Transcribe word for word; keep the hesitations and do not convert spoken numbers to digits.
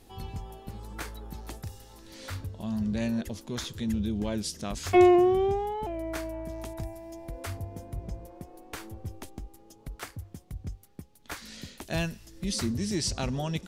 And then of course you can do the wild stuff. And you see, this is harmonic